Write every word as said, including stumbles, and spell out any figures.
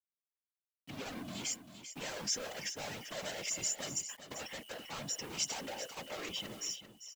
These are also exploring further existence of effective farms to restart their operations.